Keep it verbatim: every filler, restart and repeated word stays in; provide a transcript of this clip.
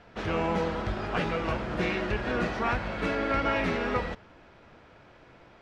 I'm a lovely little tractor and I look